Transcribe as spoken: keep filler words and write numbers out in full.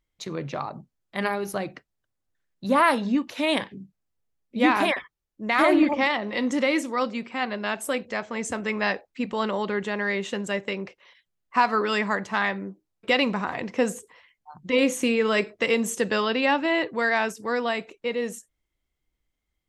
to a job. And I was like, yeah, you can. Yeah. You can. Now and you can. In today's world, you can. And that's like definitely something that people in older generations, I think, have a really hard time getting behind, because they see like the instability of it. Whereas we're like, it is